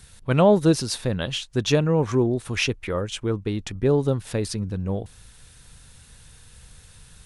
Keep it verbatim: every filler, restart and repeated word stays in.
When all this is finished, the general rule for shipyards will be to build them facing the north.